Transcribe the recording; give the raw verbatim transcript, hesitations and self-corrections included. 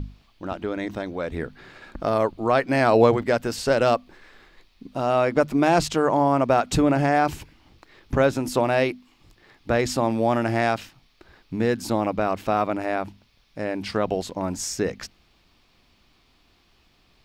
We're not doing anything wet here. Uh, right now, well, we've got this set up. Uh, we've got the master on about two and a half, presence on eight, bass on one and a half, mids on about five and a half, and trebles on six.